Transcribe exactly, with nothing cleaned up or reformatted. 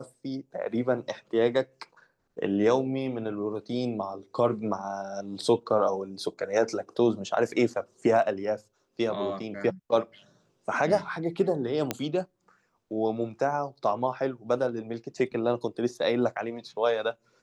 بتكفي تقريبا احتياجك اليومي من البروتين مع الكارب مع السكر او السكريات لاكتوز مش عارف ايه، ففيها الياف فيها بروتين آه فيها كارب، فحاجه حاجه كده اللي هي مفيده وممتعه وطعمها حلو، بدل الميلك شيك اللي انا كنت لسه قايل لك عليه من شويه ده